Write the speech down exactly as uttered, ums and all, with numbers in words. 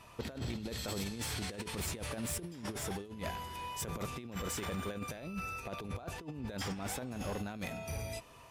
Hutan Imlek tahun ini sudah dipersiapkan seminggu sebelumnya, seperti membersihkan kelenteng, patung-patung, dan pemasangan ornamen.